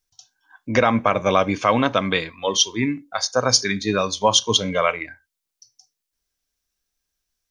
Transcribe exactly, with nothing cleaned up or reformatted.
Gran part de l'avifauna també, molt sovint, està restringida als boscos en galeria.